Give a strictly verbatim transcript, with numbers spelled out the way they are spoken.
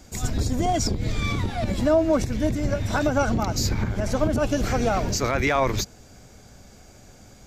سداس شنو هو المشكل بديت تحمل اغماس يا سوق مش راكي الخضياور الخضياور